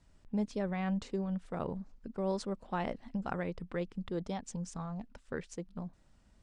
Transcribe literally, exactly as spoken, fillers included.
Mitya ran to and fro. The girls were quiet and got ready to break into a dancing song at the first signal.